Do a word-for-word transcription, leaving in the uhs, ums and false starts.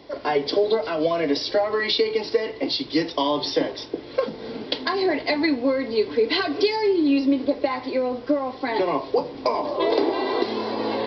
I told her I wanted a strawberry shake instead, and she gets all upset. I heard every word, you creep. How dare you use me to get back at your old girlfriend? No, no. What? Oh.